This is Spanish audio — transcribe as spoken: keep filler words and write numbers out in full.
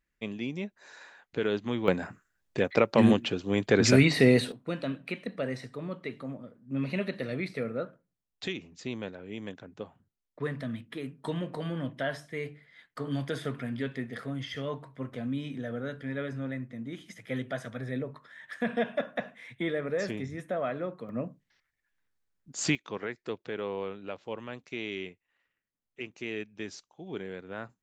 en línea, pero es muy buena. Te atrapa Yo, mucho, es muy yo interesante. hice eso. Cuéntame, ¿qué te parece? ¿Cómo te, cómo, me imagino que te la viste, ¿verdad? Sí, sí, me la vi, me encantó. Cuéntame, ¿qué, cómo, cómo notaste? ¿Cómo no te sorprendió? ¿Te dejó en shock? Porque a mí, la verdad, primera vez no la entendí. Dijiste, ¿qué le pasa? Parece loco. Y la verdad es que sí Sí, estaba loco, ¿no? sí, correcto, pero la forma en que, en que descubre, ¿verdad?